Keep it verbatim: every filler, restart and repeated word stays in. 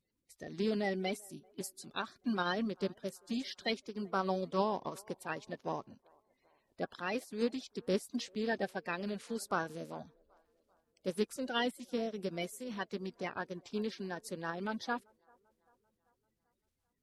Mister Lionel Messi ist zum achten Mal mit dem prestigeträchtigen Ballon d'Or ausgezeichnet worden. Der Preis würdigt die besten Spieler der vergangenen Fußballsaison. Der sechsunddreißigjährige Messi hatte mit der argentinischen Nationalmannschaft